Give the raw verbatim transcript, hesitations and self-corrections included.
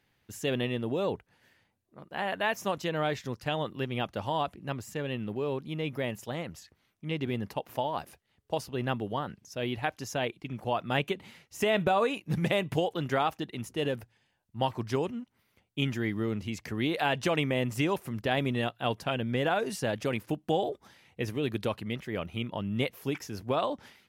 seventeen in the world. That, that's not generational talent living up to hype. Number seventeen in the world, you need Grand Slams. You need to be in the top five, possibly number one. So you'd have to say he didn't quite make it. Sam Bowie, the man Portland drafted instead of Michael Jordan. Injury ruined his career. Uh, Johnny Manziel from Damien Altona Meadows, uh, Johnny Football. There's a really good documentary on him on Netflix as well.